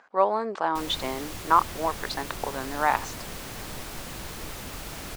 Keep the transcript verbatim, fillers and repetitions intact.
Roland lounged in, not more presentable than the rest.